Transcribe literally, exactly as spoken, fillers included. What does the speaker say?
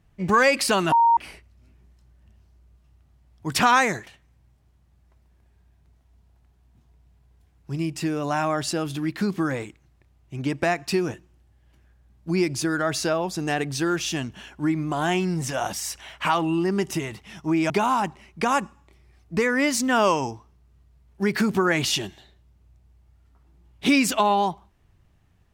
brakes on the We're tired. We need to allow ourselves to recuperate and get back to it. We exert ourselves, and that exertion reminds us how limited we are. God, God, there is no recuperation. He's all